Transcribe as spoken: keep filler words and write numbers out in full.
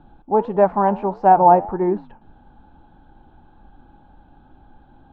which a differential satellite produced.